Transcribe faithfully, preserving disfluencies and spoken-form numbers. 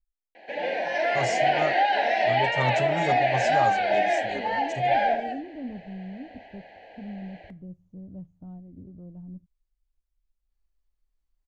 Aslında böyle tanıtımının yapılması lazım diye düşünüyorum. Çünkü Şeylerini denedin mi? İşte kuru meyve pidesi vesaire gibi böyle hani